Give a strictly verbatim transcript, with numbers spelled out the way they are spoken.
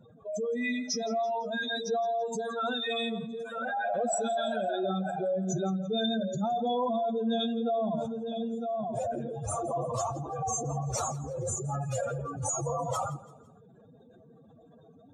تویی که راه نجات منی حسین لبک لبک هوار دلدار